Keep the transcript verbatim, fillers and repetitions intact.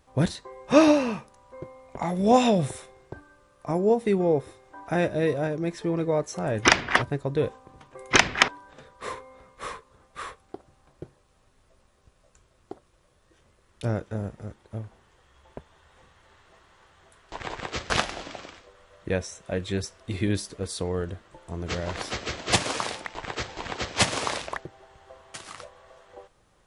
What? A wolf! A wolfy wolf. I, I, I, it makes me want to go outside. I think I'll do it. Uh, uh, uh, oh. Yes, I just used a sword on the grass.